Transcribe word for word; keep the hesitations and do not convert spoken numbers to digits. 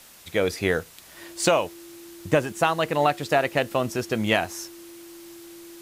goes here. So, does it sound like an electrostatic headphone system? Yes.